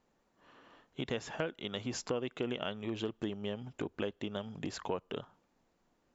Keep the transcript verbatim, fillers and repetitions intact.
It has held in a historically unusual premium to platinum this quarter.